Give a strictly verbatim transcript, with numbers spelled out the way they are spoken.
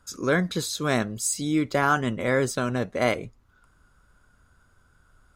Learn to swim, see you down in Arizona Bay.